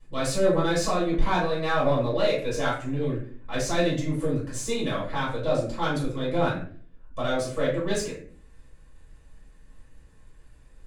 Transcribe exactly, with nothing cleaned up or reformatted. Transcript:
Why, sir, when I saw you paddling out on the lake this afternoon, I sighted you from the casino half a dozen times with my gun, but I was afraid to risk it.